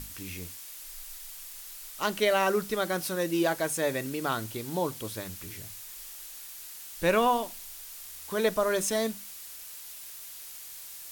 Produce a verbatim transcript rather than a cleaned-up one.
semplici. Anche la, l'ultima canzone di acca sette, Mi manchi, è molto semplice. Però quelle parole semplici